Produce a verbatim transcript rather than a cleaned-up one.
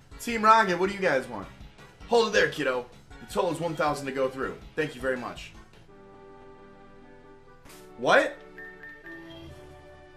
Team Rocket, what do you guys want? Hold it there, kiddo. The total is one thousand to go through. Thank you very much. What?